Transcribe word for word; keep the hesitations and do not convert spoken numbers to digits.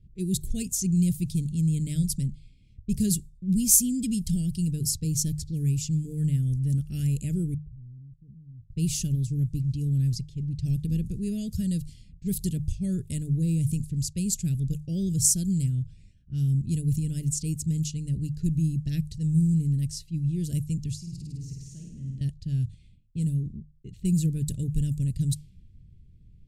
It was quite significant in the announcement because we seem to be talking about space exploration more now than I ever recall. Space shuttles were a big deal when I was a kid. We talked about it, but we've all kind of drifted apart and away, I think, from space travel. But all of a sudden now, um, you know, with the United States mentioning that we could be back to the moon in the next few years, I think there seems to be this excitement that, uh, you know, things are about to open up when it comes to